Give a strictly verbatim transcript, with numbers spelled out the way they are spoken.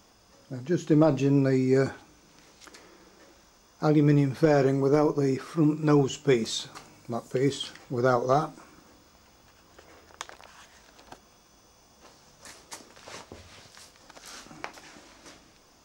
Now just imagine the uh, aluminium fairing without the front nose piece, that piece, without that.